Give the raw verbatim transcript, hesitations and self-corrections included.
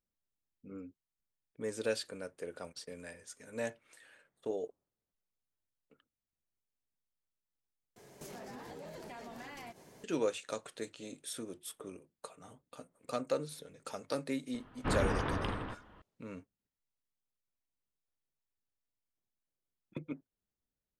うん。珍しくなってるかもしれないですけどね。そう。汁は比較的すぐ作るかな。か、簡単ですよね。簡単って言い言っちゃあれだけど。うん。